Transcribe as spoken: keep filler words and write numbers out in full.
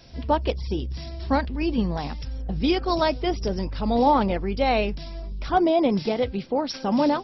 bucket seats, front reading lamps. A vehicle like this doesn't come along every day. Come in and get it before someone else